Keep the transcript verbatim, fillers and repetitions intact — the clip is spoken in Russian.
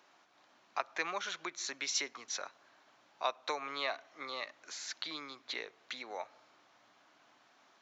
А ты можешь быть собеседница? А то мне не скинете пиво.